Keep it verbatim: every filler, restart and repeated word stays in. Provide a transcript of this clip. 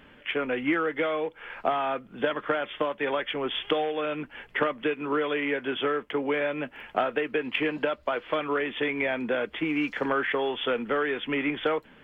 A year ago, uh, Democrats thought the election was stolen. Trump didn't really uh, deserve to win. Uh, they've been ginned up by fundraising and uh, T V commercials and various meetings. So